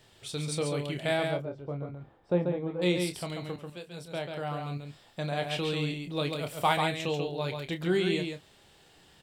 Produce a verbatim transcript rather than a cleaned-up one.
And so, like, you have this one, same thing with Ace coming from a fitness background and, and actually, like, a financial, like, degree.